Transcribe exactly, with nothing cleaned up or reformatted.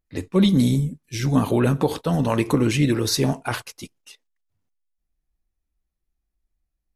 Les pollinies jouent un rôle important dans l'écologie de l'océan Arctique.